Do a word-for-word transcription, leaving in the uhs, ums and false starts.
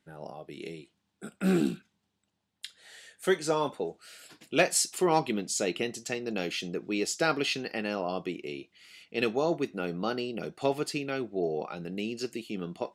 L R B E. For example, let's, for argument's sake, entertain the notion that we establish an N L R B E. In a world with no money, no poverty, no war, and the needs of the human population